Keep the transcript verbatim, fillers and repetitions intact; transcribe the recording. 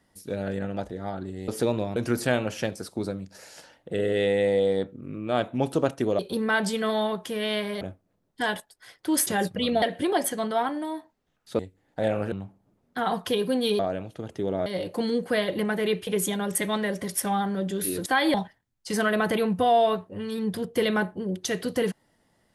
eh, i nanomateriali. Il secondo anno, introduzione alle scienze, scusami. E, no, è molto particolare. Immagino che... Certo. Tu stai al primo, al primo e al secondo anno? So- erano Ah, ok, quindi molto particolare. eh, comunque le materie più che siano al secondo e al terzo anno, giusto? Sì. Stai? Ci sono le materie un po' in tutte le, ma- cioè tutte le